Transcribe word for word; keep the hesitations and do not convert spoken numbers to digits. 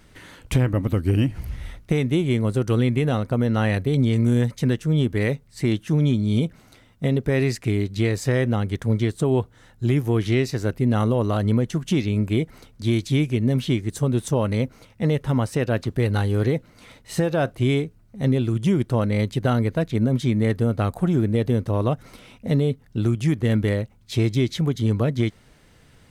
Temperament. Then digging was a Jolin dinner coming nigh at the Ning, Chinda Juni Bay, say Juni Ni, and Paris K, J S A, Nangi Tongji So, Live Voyages as a Tina Lola, Nimachukji Ringi, J G, Namshi, Tsondone, and a Tamasera Jipena Yore, Serati, and a Luju Tone, Chidangeta, Namshi Nedon, Korea Nedon Tola, and a Luju Dembe, J J Chimbujimba, J.